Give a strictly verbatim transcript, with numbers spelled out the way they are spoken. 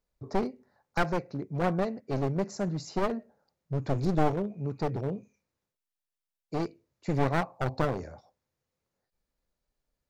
avec les, moi-même et les médecins du ciel, nous te guiderons, nous t'aiderons, et tu verras en temps et heure.